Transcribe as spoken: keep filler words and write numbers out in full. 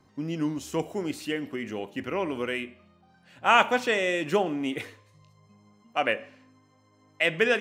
Quindi non so come sia in quei giochi, però lo vorrei... Ah, qua c'è Johnny. Vabbè. È bella